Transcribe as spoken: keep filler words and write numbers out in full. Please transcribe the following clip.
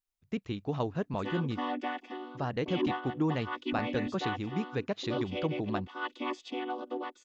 tiếp thị của hầu hết mọi doanh nghiệp. Và để theo kịp cuộc đua này, bạn cần có sự hiểu biết về cách sử dụng công cụ mạnh.